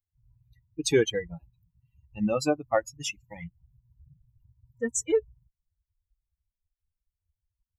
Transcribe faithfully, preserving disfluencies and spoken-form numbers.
Pituitary gland. And those are the parts of the sheep brain. That's it.